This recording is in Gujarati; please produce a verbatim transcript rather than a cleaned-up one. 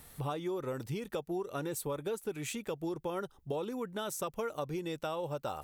ભાઈઓ રણધીર કપૂર અને સ્વર્ગસ્થ રિષિ કપૂર પણ બોલિવૂડના સફળ અભિનેતાઓ હતા.